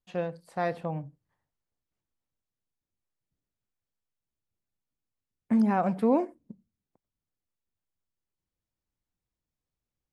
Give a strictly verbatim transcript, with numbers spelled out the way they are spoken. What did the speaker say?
Zeitung. Ja, und du?